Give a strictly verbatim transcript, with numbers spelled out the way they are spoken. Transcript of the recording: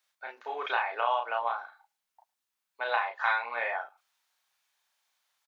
มันพูดหลายรอบแล้วอ่ะมันหลายครั้งเลยอ่ะ